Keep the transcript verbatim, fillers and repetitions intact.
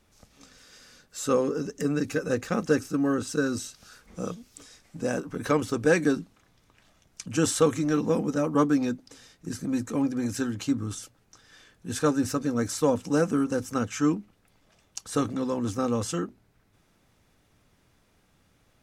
So in the that context, the Gemara says uh, that when it comes to beged, just soaking it alone without rubbing it is going to be, going to be considered kibbutz. Discovering something like soft leather, that's not true. Soaking alone is not asur.